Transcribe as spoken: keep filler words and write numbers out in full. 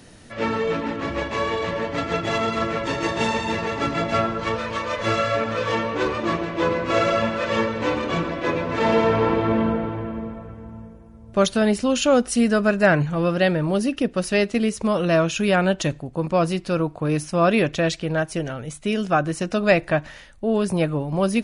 Poštovani slušaoci, dobar dan. Ovo vreme muzike posvetili smo Leošu Janačeku, kompozitoru koji je stvorio češki nacionalni stil dvadesetog veka. Uz njegovu muziku